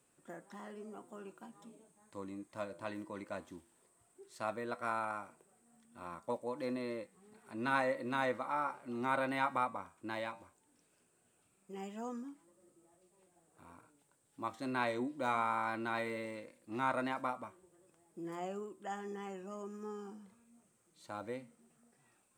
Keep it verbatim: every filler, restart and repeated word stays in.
Talin koli kaju. Tolin talin koli kaju. Sabe laka a koko dene nae nae ba'a ngarane baba nae apa? Nae romo. Ah, maksudnya nae uda nae ngarane baba? Nae uda nae romo. Sabe?